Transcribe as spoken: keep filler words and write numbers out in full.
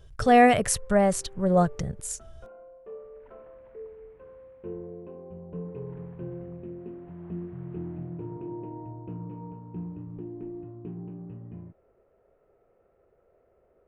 Clara expressed reluctance.